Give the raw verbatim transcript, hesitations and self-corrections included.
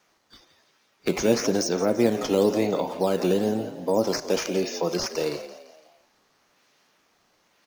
He dressed in his Arabian clothing of white linen, bought especially for this day.